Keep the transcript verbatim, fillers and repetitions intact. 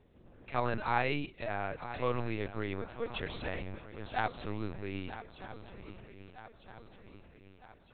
Kellen, I uh, totally agree with what you're saying. It's absolutely